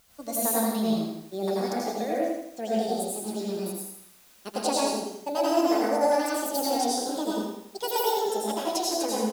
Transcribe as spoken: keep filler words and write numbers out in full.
The sun came, the element of the earth, three days and three nights. At the judgment, the men and women were